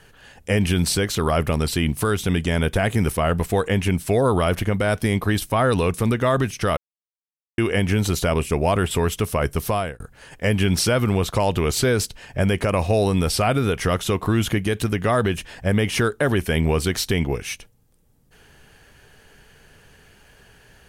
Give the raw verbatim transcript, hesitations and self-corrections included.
Engine six arrived on the scene first and began attacking the fire before Engine four arrived to combat the increased fire load from the garbage truck. Two engines established a water source to fight the fire. Engine seven was called to assist, and they cut a hole in the side of the truck so crews could get to the garbage and make sure everything was extinguished.